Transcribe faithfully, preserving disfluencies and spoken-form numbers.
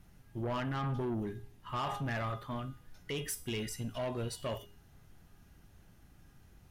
Warrnambool Half Marathon takes place in August of